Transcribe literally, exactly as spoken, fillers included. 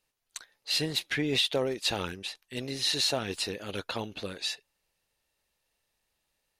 Since prehistoric times, Indian society had a complex